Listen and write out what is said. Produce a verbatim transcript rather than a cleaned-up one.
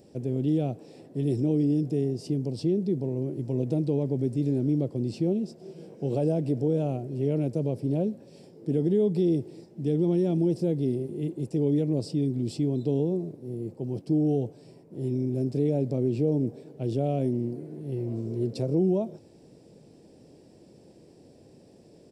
La categoría él es no vidente cien por ciento y por, lo, y por lo tanto va a competir en las mismas condiciones. Ojalá que pueda llegar a una etapa final, pero creo que de alguna manera muestra que este gobierno ha sido inclusivo en todo, eh, como estuvo en la entrega del pabellón allá en, en, en Charrúa.